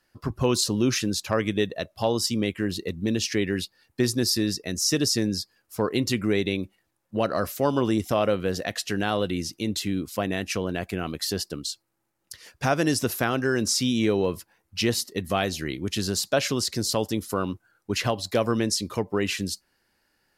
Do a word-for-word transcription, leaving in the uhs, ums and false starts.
propose solutions targeted at policymakers, administrators, businesses, and citizens for integrating what are formerly thought of as externalities into financial and economic systems. Pavan is the founder and C E O of GIST Advisory, which is a specialist consulting firm which helps governments and corporations